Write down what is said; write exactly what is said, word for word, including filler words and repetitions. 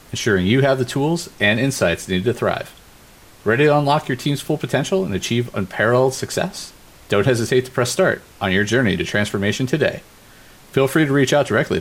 ensuring you have the tools and insights needed to thrive. Ready to unlock your team's full potential and achieve unparalleled success? Don't hesitate to press start on your journey to transformation today. Feel free to reach out directly